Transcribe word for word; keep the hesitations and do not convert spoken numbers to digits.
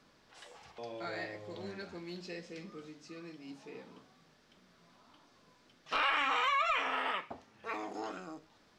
Oh. Ah, ecco, uno comincia a essere in posizione di fermo.